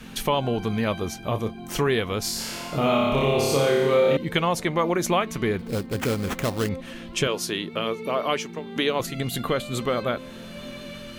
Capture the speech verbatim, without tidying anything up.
far more than the others, other three of us. Uh, but also, uh, you can ask him about what it's like to be a, a, a journalist covering Chelsea. Uh, I, I should probably be asking him some questions about that